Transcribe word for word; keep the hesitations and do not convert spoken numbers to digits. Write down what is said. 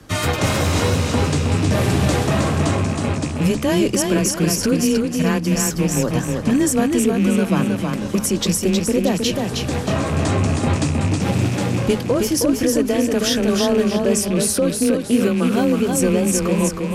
Вітаю із Празької студії Радіо Свобода. Мене звати Людмила Іванова. У цій частині передачі під Офісом Президента вшанували Небесну Сотню і вимагали від Зеленського